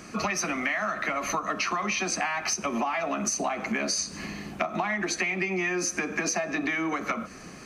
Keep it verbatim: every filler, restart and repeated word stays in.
place in America for atrocious acts of violence like this. Uh, my understanding is that this had to do with a